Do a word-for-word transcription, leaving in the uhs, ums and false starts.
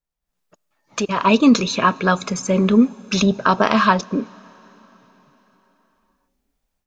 Der eigentliche Ablauf der Sendung blieb aber erhalten.